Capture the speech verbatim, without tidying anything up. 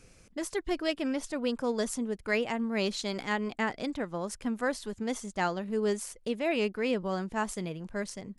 Mister Pickwick and Mister Winkle listened with great admiration and at intervals conversed with Missus Dowler, who was a very agreeable and fascinating person.